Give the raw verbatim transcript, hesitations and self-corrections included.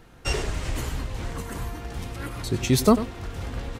Все чисто.